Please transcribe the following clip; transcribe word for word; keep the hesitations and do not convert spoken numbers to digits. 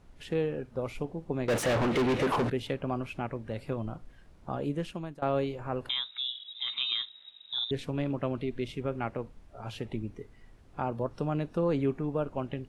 সে দর্শকও কমে গেছে, এখন টিভিতে খুব বেশি একটা মানুষ নাটক দেখেও না। ঈদের সময় যা ওই হালকা, ঈদের সময় মোটামুটি বেশিরভাগ নাটক আসে টিভিতে। আর বর্তমানে তো ইউটিউব আর কন্টেন্ট